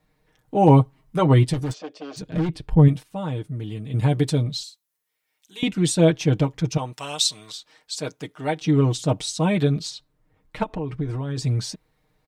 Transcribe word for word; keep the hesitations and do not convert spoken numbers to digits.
or the weight of the city's eight point five million inhabitants. Lead researcher Doctor Tom Parsons said the gradual subsidence, coupled with rising